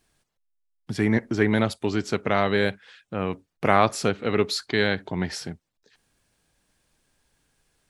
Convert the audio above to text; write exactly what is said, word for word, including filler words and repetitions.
zejména z pozice právě práce v Evropské komisi.